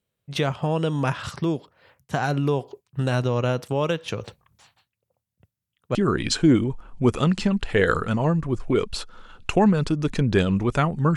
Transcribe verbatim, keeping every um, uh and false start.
جهان مخلوق تعلق ندارد وارد شد. Furies who, with unkempt hair and armed with whips, tormented the condemned without mercy.